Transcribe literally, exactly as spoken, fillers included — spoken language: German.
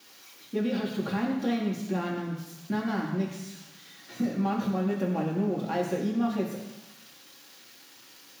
Ja, wie hast du keinen Trainingsplan? Nein, nein, nichts. Manchmal nicht einmal nur. Also ich mache jetzt